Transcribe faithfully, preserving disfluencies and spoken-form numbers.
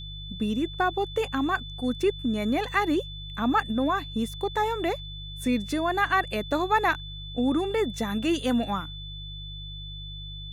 ᱵᱤᱨᱤᱫ ᱵᱟᱵᱚᱫᱛᱮ ᱟᱢᱟᱜ ᱠᱩᱪᱤᱛ ᱧᱮᱧᱮᱞ ᱟᱹᱨᱤ ᱟᱢᱟᱜ ᱱᱚᱶᱟ ᱦᱤᱸᱥ ᱠᱚ ᱛᱟᱭᱚᱢ ᱨᱮ ᱥᱤᱨᱡᱟᱹᱣᱟᱱᱟᱜ ᱟᱨ ᱮᱛᱚᱦᱚᱵ ᱟᱱᱟᱜ ᱩᱨᱩᱢ ᱨᱮ ᱡᱟᱸᱜᱮᱭ ᱮᱢᱚᱜᱼᱟ ᱾